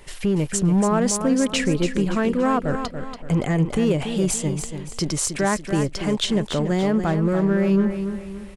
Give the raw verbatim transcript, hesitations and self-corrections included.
Phoenix modestly retreated behind Robert, and Anthea hastened to distract the attention of the lamb by murmuring,